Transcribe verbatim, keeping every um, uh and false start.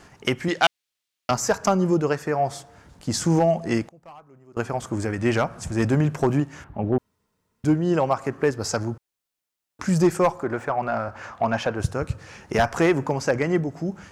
Et puis, un certain niveau de référence qui souvent est comparable au niveau de référence que vous avez déjà. Si vous avez deux mille produits, en gros, deux mille en marketplace, bah, ça vous plus d'efforts que de le faire en, a, en achat de stock. Et après, vous commencez à gagner beaucoup.